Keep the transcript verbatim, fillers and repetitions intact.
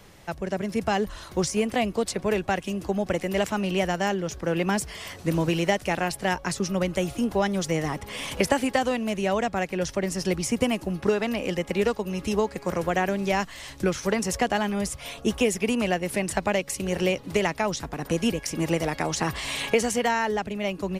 La puerta principal o si entra en coche por el parking, como pretende la familia, dada los problemas de movilidad que arrastra a sus noventa y cinco años de edad. Está citado en media hora para que los forenses le visiten y comprueben el deterioro cognitivo que corroboraron ya los forenses catalanes y que esgrime la defensa para eximirle de la causa, para pedir eximirle de la causa. Esa será la primera incógnita.